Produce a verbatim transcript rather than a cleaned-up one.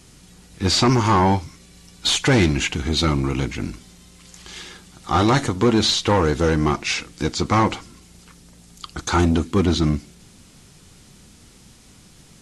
is somehow strange to his own religion. I like a Buddhist story very much. It's about a kind of Buddhism